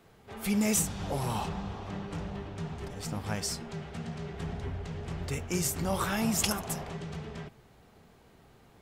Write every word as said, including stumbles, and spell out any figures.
Finesse. Oh. Der ist noch heiß. Der ist noch heiß, Latte.